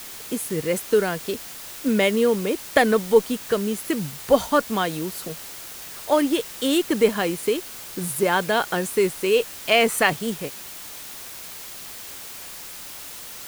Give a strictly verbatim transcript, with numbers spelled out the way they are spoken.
इस रेस्तोरां के मेन्यू में तनव्वो की कमी से बहुत मायूस हूँ और ये एक दिहाई से ज्यादा अरसे से ऐसा ही है।